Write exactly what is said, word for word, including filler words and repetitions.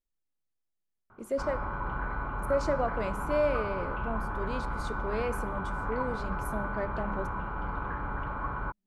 E você, che... você chegou a conhecer pontos turísticos tipo esse, Monte Fuji, que são um cartão postal?